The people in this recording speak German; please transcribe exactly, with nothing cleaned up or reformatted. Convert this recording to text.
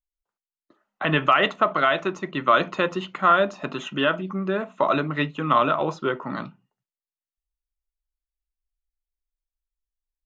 Eine weit verbreitete Gewalttätigkeit hätte schwerwiegende, vor allem regionale Auswirkungen.